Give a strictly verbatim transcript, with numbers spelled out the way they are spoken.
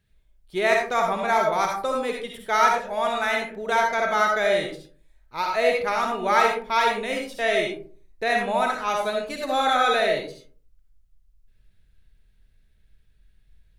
किएक तऽ हमरा वास्तवमे किछु काज ऑनलाइन पूरा करबाक अछि आ एहिठाम वाई फाई नहि छैक तेँ मन आशंकित भऽ रहल अछि।